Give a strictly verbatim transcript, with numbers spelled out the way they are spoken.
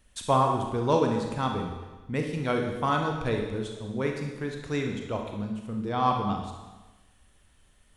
Spark was below in his cabin, making out the final papers and waiting for his clearance documents from the harbour master.